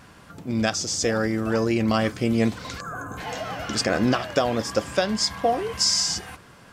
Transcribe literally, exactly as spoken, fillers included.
necessary, really, in my opinion. I'm just gonna knock down its defense points.